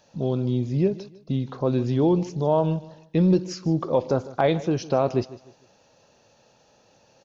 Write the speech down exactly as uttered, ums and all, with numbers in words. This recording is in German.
harmonisiert die Kollisionsnormen in Bezug auf das einzelstaatliche